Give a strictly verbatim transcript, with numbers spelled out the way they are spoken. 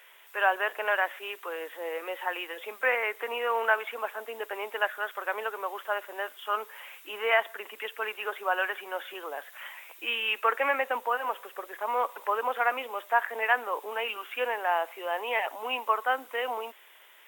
pero al ver que no era así, pues eh, me he salido. Siempre he tenido una visión bastante independiente de las cosas, porque a mí lo que me gusta defender son ideas, principios políticos y valores y no siglas. ¿Y por qué me meto en Podemos? Pues porque estamos, Podemos ahora mismo está generando una ilusión en la ciudadanía muy importante, muy